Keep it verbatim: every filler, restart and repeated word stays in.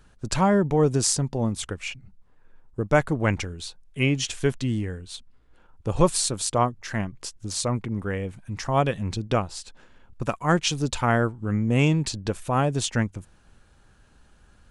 The tire bore this simple inscription: Rebecca Winters, aged fifty years. The hoofs of stock tramped the sunken grave and trod it into dust, but the arch of the tire remained to defy the strength of